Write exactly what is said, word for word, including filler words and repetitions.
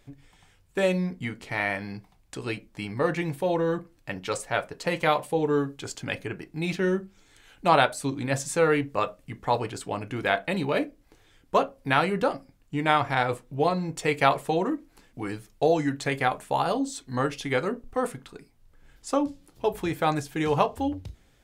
Then you can delete the merging folder and just have the takeout folder just to make it a bit neater. Not absolutely necessary, but you probably just want to do that anyway. But now you're done. You now have one takeout folder with all your takeout files merged together perfectly. So hopefully you found this video helpful.